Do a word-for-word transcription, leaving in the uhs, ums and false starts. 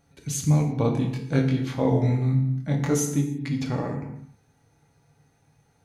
the small-bodied Epiphone acoustic guitar.